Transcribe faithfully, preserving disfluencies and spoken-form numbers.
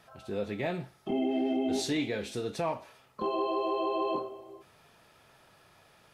Let's do that again. The C goes to the top.